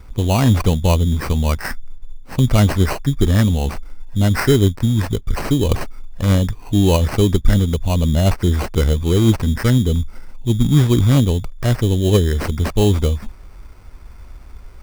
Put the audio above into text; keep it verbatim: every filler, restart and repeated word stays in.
The lions don't bother me so much. Sometimes they're stupid animals, and I'm sure they're ghouls that pursue us, and who are so dependent upon the masters that have raised and trained them, will be easily handled after the warriors are disposed of.